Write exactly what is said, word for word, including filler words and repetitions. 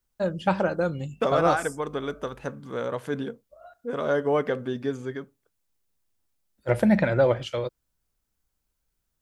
مش هحرق دمي طب انا عارف خلاص. برضو اللي انت بتحب رافينيا، ايه رايك؟ هو كان بيجز كده. رافينيا كان اداء وحش قوي.